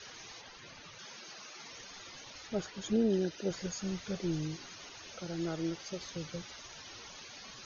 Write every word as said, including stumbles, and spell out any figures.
Осложнения после санторини коронарных сосудов.